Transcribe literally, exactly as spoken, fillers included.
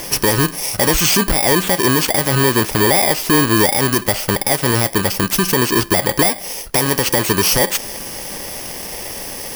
sprechen. Aber das ist super einfach, ihr müsst einfach nur so ein Formular ausfüllen, wo ihr angebt, was für ein iPhone ihr habt und was für ein zuständig ist, bla bla bla. Dann wird das Ganze gesetzt.